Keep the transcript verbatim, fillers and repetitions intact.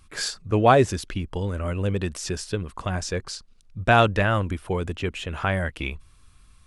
The wisest people in our limited system of classics bowed down before the Egyptian hierarchy.